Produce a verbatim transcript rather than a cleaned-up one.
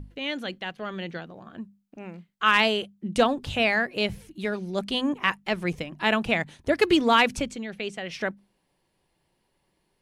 fans, like that's where I'm going to draw the line. Mm. I don't care if you're looking at everything. I don't care. There could be live tits in your face at a strip